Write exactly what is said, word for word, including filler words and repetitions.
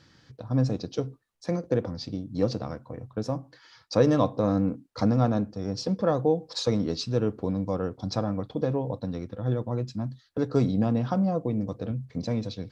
하면서 이제 쭉 생각들의 방식이 이어져 나갈 거예요. 그래서 저희는 어떤 가능한 한 되게 심플하고 구체적인 예시들을 보는 거를 관찰하는 걸 토대로 어떤 얘기들을 하려고 하겠지만 사실 그 이면에 함의하고 있는 것들은 굉장히 사실